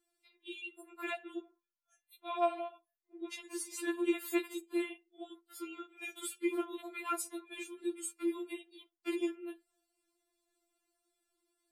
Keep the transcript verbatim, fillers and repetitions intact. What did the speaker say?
и конкретно това може да се следва ефектите от недоспиване, комбинацията между недоспиване и приемане.